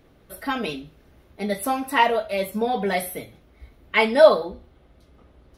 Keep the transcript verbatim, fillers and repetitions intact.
Coming, and the song title is More Blessing. I know